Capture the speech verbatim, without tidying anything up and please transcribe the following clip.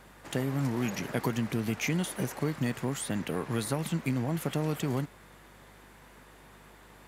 Taiwan region, according to the China's Earthquake Network Center, resulting in one fatality when